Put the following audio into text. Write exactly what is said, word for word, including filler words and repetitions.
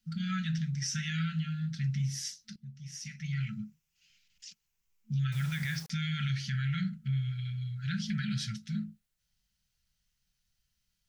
años, treinta y seis años, treinta y siete y algo. Y me acuerdo que esto, los gemelos, uh, eran gemelos, ¿cierto?